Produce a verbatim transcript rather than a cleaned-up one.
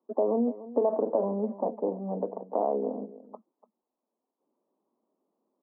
de la protagonista, que es maltratada y